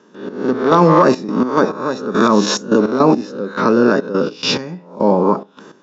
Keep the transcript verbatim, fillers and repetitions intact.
The brown what is what what is the brown? The brown is the colour like the chair or what?